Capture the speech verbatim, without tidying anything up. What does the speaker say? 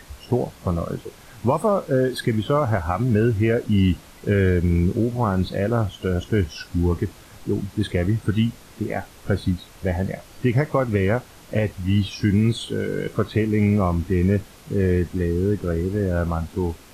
Stor fornøjelse. Hvorfor øh, skal vi så have ham med her i øh, operaens allerstørste skurke? Jo, det skal vi, fordi det er præcis, hvad han er. Det kan godt være, at vi synes, øh, fortællingen om denne øh, glade greve af Manto